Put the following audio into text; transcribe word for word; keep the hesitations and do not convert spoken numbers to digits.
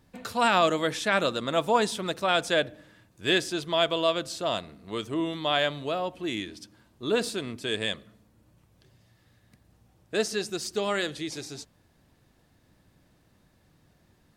A cloud overshadowed them, and a voice from the cloud said, "This is my beloved Son, with whom I am well pleased. Listen to him." This is the story of Jesus'